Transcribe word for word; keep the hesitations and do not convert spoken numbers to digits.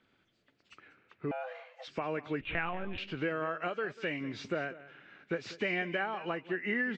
who is follically challenged. There are other things that that stand out, like your ears